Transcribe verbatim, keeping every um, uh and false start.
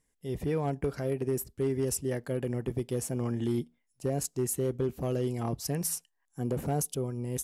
If you want to hide this previously occurred notification only, just disable following options, and the first one is